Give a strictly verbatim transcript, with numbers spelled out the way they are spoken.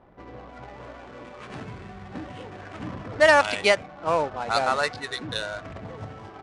Then I have I, to get... Oh my I, god. I like using the